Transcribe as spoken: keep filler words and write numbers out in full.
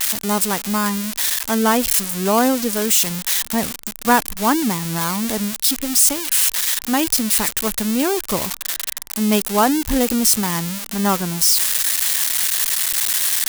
that love like mine, a life of loyal devotion, might wrap one man round and keep him safe, might in fact work a miracle, and make one polygamous man monogamous.